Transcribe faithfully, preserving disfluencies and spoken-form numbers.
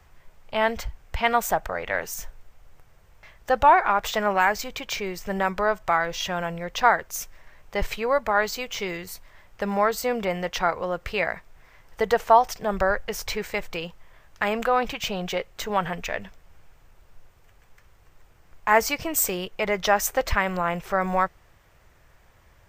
and panel separators. The bar option allows you to choose the number of bars shown on your charts. The fewer bars you choose, the more zoomed in the chart will appear. The default number is two hundred fifty. I am going to change it to one hundred. As you can see, it adjusts the timeline for a more